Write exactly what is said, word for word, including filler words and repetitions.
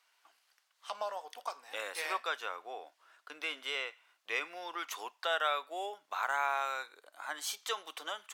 한만 원하고 똑같네. 네, 새벽까지 예. 하고. 근데 이제 뇌물을 줬다라고 말한 시점부터는